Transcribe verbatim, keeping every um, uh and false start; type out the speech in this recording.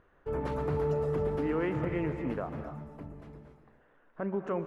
브이오에이 세계뉴스입니다. 한국 정부